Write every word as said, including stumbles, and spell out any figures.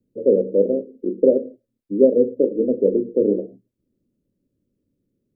Sota la serra i prop hi ha restes d'un aqüeducte romà.